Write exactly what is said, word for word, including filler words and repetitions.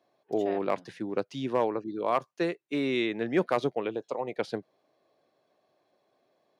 o Certo. l'arte figurativa o la videoarte, e nel mio caso con l'elettronica sem